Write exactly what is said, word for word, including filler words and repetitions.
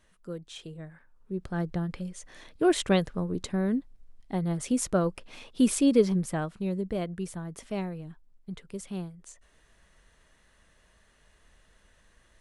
good cheer," replied Dantes. "Your strength will return." And as he spoke, he seated himself near the bed beside Faria, and took his hands.